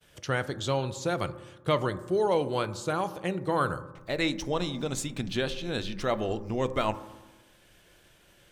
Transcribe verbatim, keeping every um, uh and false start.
Traffic Zone seven, covering four oh one South and Garner. At eight twenty, you're going to see congestion as you travel northbound